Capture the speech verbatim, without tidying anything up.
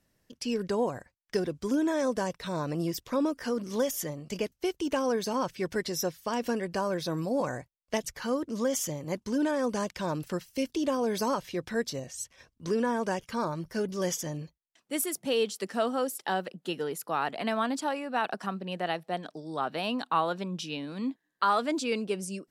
To your door. Go to Blue Nile dot com and use promo code LISTEN to get fifty dollars off your purchase of five hundred dollars or more. That's code LISTEN at Blue Nile dot com for fifty dollars off your purchase. Blue Nile dot com, code LISTEN. This is Paige, the co-host of Giggly Squad, and I want to tell you about a company that I've been loving, Olive and June. Olive and June gives you